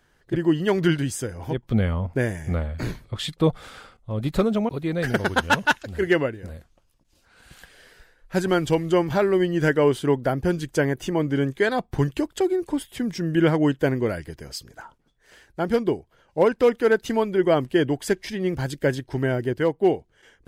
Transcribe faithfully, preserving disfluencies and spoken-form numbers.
그리고 인형들도 있어요. 예쁘네요. 네. 네. 역시 또 어, 니터는 정말 어디에나 있는 거군요. 네. 그러게 말이에요. 네. 하지만 점점 할로윈이 다가올수록 남편 직장의 팀원들은 꽤나 본격적인 코스튬 준비를 하고 있다는 걸 알게 되었습니다. 남편도 얼떨결에 팀원들과 함께 녹색 추리닝 바지까지 구매하게 되었고